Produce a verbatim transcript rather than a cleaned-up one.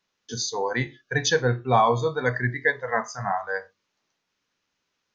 successori riceve il plauso della critica internazionale.